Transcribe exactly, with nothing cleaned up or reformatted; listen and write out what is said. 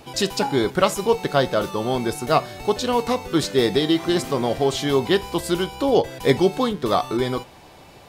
ちっちゃくプラスごって書いてあると思うんですが、こちらをタップしてデイリークエストの報酬をゲットすると、えごポイントが上の